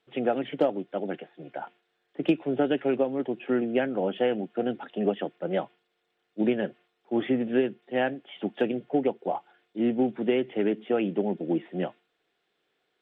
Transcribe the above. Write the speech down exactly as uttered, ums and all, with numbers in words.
진강을 시도하고 있다고 밝혔습니다. 특히 군사적 결과물 도출을 위한 러시아의 목표는 바뀐 것이 없다며 우리는 도시들에 대한 지속적인 포격과 일부 부대의 재배치와 이동을 보고 있으며